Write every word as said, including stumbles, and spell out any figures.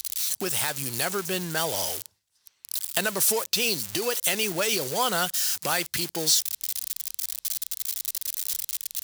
with Have You Never Been Mellow. And number fourteen, Do It Any Way You Wanna by People's